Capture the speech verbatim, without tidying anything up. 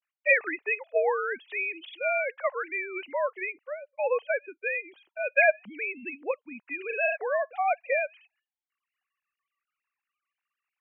Everything horror, seems, uh, cover news, marketing, press, all those types of things. Uh, that's mainly what we do for our podcast.